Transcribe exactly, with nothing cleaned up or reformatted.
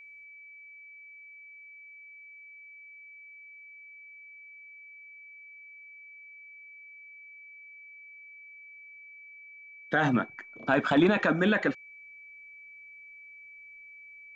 فاهمك. طيب خليني اكمل لك.